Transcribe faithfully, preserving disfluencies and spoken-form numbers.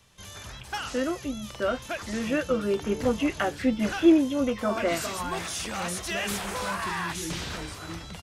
Selon Ubisoft, le jeu aurait été vendu à plus de dix millions d'exemplaires.